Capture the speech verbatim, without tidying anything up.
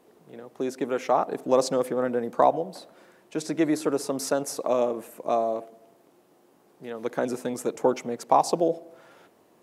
you know, please give it a shot. If, let us know if you run into any problems. Just to give you sort of some sense of, uh, you know, the kinds of things that Torch makes possible.